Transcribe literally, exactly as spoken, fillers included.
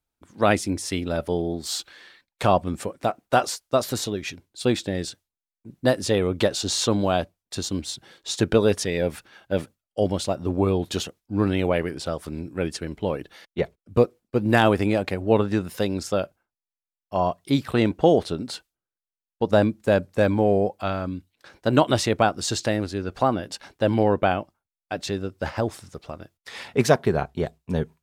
rising sea levels, carbon foot. That that's that's the solution. Solution is net zero gets us somewhere to some stability of of almost like the world just running away with itself and ready to be implode. Yeah. But but now we're thinking, okay, what are the other things that are equally important, but they're they're they're more um, they're not necessarily about the sustainability of the planet. They're more about actually the, the health of the planet. Exactly that. Yeah. No.